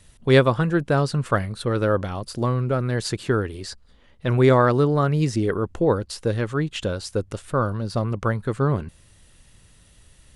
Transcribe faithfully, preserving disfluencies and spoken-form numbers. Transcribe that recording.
We have one hundred thousand francs or thereabouts loaned on their securities, and we are a little uneasy at reports that have reached us that the firm is on the brink of ruin.